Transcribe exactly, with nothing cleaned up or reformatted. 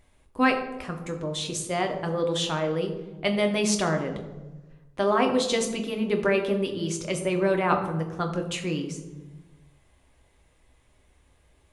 "Quite comfortable," she said, a little shyly, and then they started. The light was just beginning to break in the east as they rode out from the clump of trees.